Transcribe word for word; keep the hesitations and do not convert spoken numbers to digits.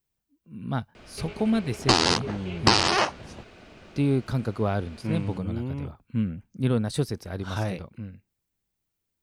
まあそこまでせずに、うんうん、っていう感覚はあるんですね、僕の中では、うん、いろんな諸説ありますけど、はい、うん